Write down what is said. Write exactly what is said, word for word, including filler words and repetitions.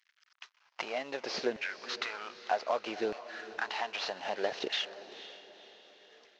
The end of the cylinder was still as Oggyville and Henderson had left it.